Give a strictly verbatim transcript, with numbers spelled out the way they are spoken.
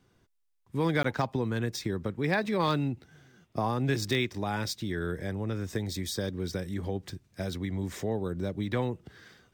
We've only got a couple of minutes here, but we had you on on this date last year, and one of the things you said was that you hoped, as we move forward, that we don't